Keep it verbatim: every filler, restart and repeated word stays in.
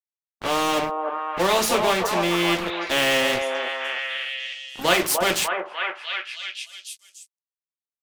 Um, we're also going to need a light switch